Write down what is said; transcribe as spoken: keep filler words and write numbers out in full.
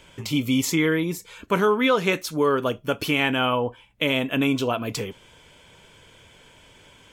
T V series, but her real hits were like The Piano and An Angel at My Table.